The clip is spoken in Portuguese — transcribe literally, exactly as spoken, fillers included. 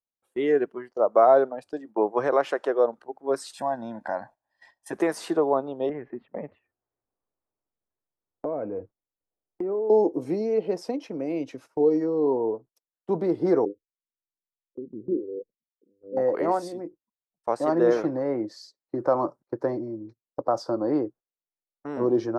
feira, depois do trabalho, mas tô de boa. Vou relaxar aqui agora um pouco e vou assistir um anime, cara. Você tem assistido algum anime aí recentemente? Olha, eu vi recentemente, foi o Tube Hero. Não É é um conheci, anime é faço um anime ideia. chinês que tá lan que tem tá passando aí, no Hum. original.